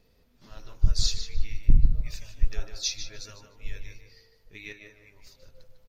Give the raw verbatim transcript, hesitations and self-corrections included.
معلوم هست چی میگی؟ میفهمی داری چی به زبون میاری؟ به گریه میافتد